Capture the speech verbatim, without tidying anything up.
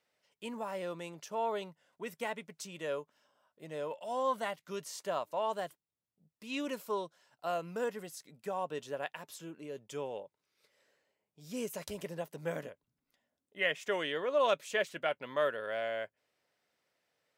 in Wyoming, touring with Gabby Petito, you know, all that good stuff, all that beautiful, uh, murderous garbage that I absolutely adore. Yes, I can't get enough of the murder. Yeah, Stewie, you're a little obsessed about the murder. Uh,